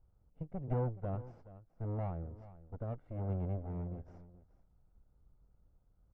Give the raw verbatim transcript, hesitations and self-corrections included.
He could go thus for miles without feeling any weariness.